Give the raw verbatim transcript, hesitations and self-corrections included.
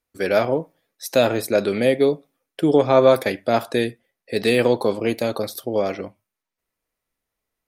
Velaro staris la domego, turohava kaj parte hedero kovrita konstruaĵo.